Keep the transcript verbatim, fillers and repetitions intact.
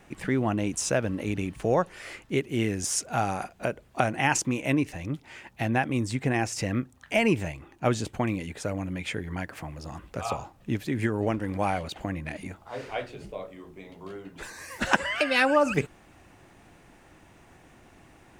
three one eight, seven eight eight four. It is uh, a, an Ask Me Anything, and that means you can ask Tim anything. I was just pointing at you because I want to make sure your microphone was on. That's ah. all. If, if you were wondering why I was pointing at you. I, I just thought you were being rude. I mean, I was being